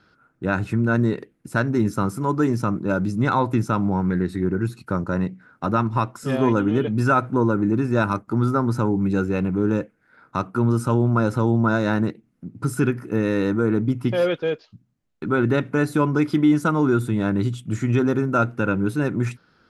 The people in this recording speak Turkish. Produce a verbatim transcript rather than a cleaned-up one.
Ya şimdi hani sen de insansın, o da insan. Ya biz niye alt insan muamelesi görüyoruz ki kanka? Hani adam haksız da Ya aynen öyle. olabilir, biz haklı olabiliriz. Yani hakkımızı da mı savunmayacağız? Yani böyle hakkımızı savunmaya savunmaya yani pısırık, e, böyle bitik, Evet, evet. böyle depresyondaki bir insan oluyorsun yani. Hiç düşüncelerini de aktaramıyorsun. Hep müşteri.